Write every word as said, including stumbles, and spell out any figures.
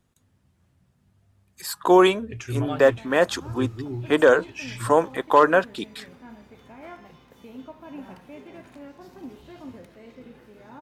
scoring in that match with header from a corner kick.